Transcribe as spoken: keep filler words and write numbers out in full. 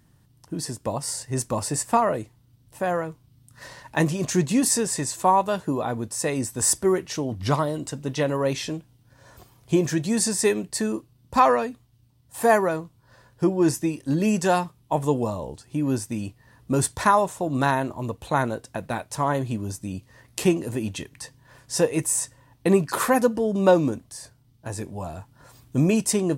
Who's his boss? His boss is Pharaoh. Pharaoh. And he introduces his father, who I would say is the spiritual giant of the generation. He introduces him to Paro, Pharaoh, who was the leader of the world. He was the most powerful man on the planet at that time. He was the king of Egypt. So it's an incredible moment, as it were, the meeting of